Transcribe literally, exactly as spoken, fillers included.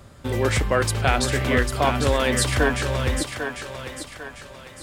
The worship arts pastor here at Coffin Alliance Church.